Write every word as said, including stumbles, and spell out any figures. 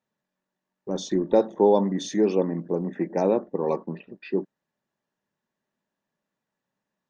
La ciutat fou ambiciosament planificada però la construcció